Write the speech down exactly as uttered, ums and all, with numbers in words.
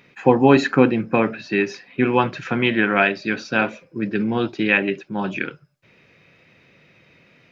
For voice coding purposes, you'll want to familiarize yourself with the multi-edit module.